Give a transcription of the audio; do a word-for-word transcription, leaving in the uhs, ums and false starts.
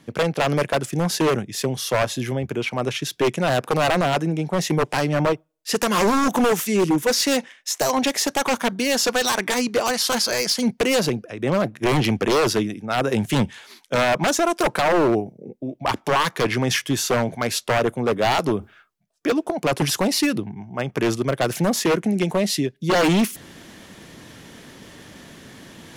para entrar no mercado financeiro e ser um sócio de uma empresa chamada X P, que na época não era nada e ninguém conhecia. Meu pai e minha mãe: você tá maluco, meu filho? Você, você tá, onde é que você tá com a cabeça? Vai largar a I B M? Olha só essa, essa empresa. A I B M é uma grande empresa e nada, enfim. Uh, mas era trocar o, o, a placa de uma instituição com uma história, com um legado, pelo completo desconhecido. Uma empresa do mercado financeiro que ninguém conhecia. E aí...